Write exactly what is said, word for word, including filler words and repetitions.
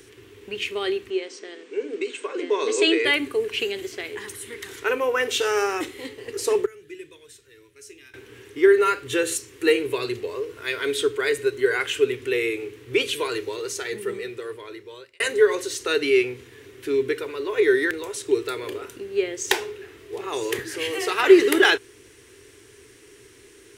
Beach volley P S L. Mm, beach volleyball, yeah. The same okay. time, coaching and the side. Alam mo, Wench, uh, sobrang bilib ako sa iyo. Kasi nga, you're not just playing volleyball. I I'm surprised that you're actually playing beach volleyball aside mm-hmm. from indoor volleyball. And you're also studying to become a lawyer. You're in law school, tama ba? Yes. Wow. So, so how do you do that?